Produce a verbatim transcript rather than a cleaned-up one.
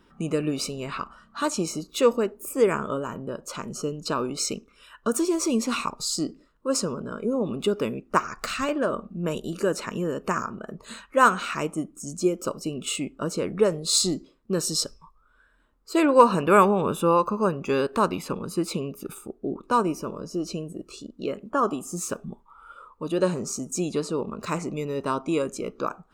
你的旅行也好，它其实就会自然而然的产生教育性，而这件事情是好事。为什么呢？因为我们就等于打开了每一个产业的大门，让孩子直接走进去，而且认识那是什么。所以如果很多人问我说 Coco 你觉得到底什么是亲子服务，到底什么是亲子体验，到底是什么，我觉得很实际，就是我们开始面对到第二阶段，